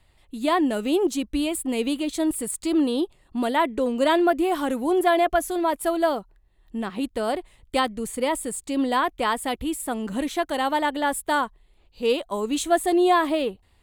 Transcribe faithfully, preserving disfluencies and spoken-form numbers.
या नवीन जी. P. S. Navigation सिस्टीमनी मला डोंगरांमध्ये हरवून जाण्यापासून वाचवलं, नाहीतर त्या दुसऱ्या सिस्टीमला त्यासाठी संघर्ष करावा लागला असता. हे अविश्वसनीय आहे!